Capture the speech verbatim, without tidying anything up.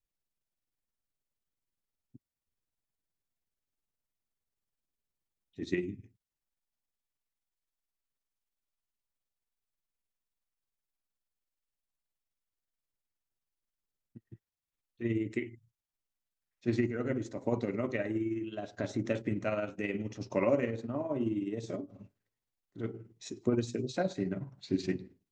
Sí, sí. Sí, que- sí, sí, creo que he visto fotos, ¿no? Que hay las casitas pintadas de muchos colores, ¿no? Y eso. Creo- sí, ¿puede ser esa? Sí, ¿no? Sí, sí.